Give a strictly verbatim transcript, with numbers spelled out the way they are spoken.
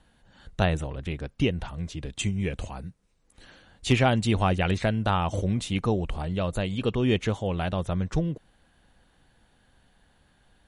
带走了这个殿堂级的军乐团。其实按计划，亚历山大红旗歌舞团要在一个多月之后来到咱们中国。